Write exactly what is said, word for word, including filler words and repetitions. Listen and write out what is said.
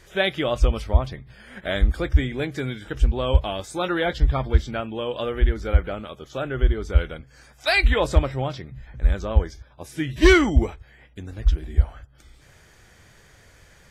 Thank you all so much for watching, and click the link in the description below, uh, Slender reaction compilation down below, other videos that I've done, other Slender videos that I've done. Thank you all so much for watching, and as always, I'll see you in the next video.